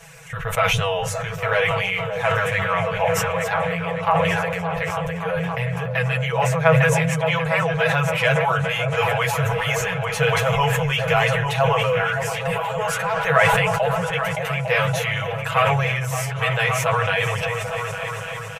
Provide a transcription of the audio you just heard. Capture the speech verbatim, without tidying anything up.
professionals who theoretically have their finger on the pulse of what's happening in pop music and pick something good. And and then you also have this in-studio panel that has Jedward being the voice of reason to, to hopefully guide your televiewers. They almost got there, I think. Ultimately, it came down to Connolly's Midnight Summer Night, which I